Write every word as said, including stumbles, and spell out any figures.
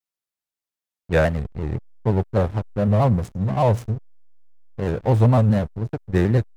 Yani e, psikologlar haklarını almasın mı? Alsın. E, o zaman ne yapılacak? Devlet